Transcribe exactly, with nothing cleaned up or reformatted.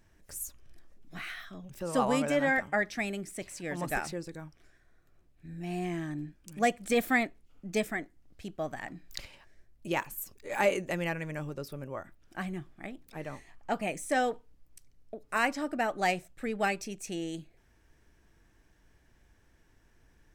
Wow. So we did our, our training six years Almost ago. Almost six years ago. Man. Right. Like different different people then. Yes. I I mean, I don't even know who those women were. I know, right? I don't. Okay, so I talk about life pre-Y T T.